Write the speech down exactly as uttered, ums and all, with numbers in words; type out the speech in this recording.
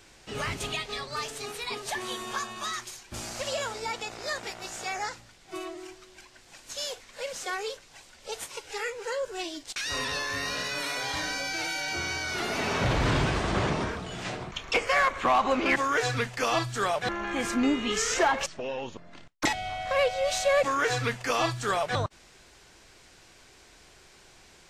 Where'd you get your license in a Chucky Pop box? If you don't like it, love it, Miss Sarah. Gee, I'm sorry. It's the darn road rage. Is there a problem here? We're in the cough drop. This movie sucks. Balls. Are you sure? We're in the cough drop.